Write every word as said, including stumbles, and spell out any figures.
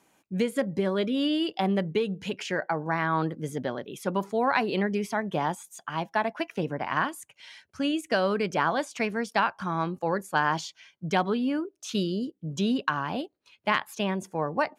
visibility and the big picture around visibility. So before I introduce our guests, I've got a quick favor to ask. Please go to dallastravers.com forward slash WTDI. That stands for What